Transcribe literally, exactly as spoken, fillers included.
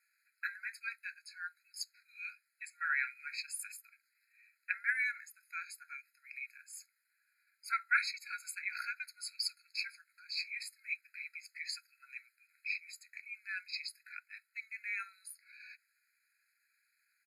And the midwife that the Torah calls Pua is Miriam, Moshe's sister. And Miriam is the first of our three leaders. So Rashi tells us that Yocheved was also called Shifra because she used to make the babies beautiful when they were born. She used to clean them, she used to cut their fingernails.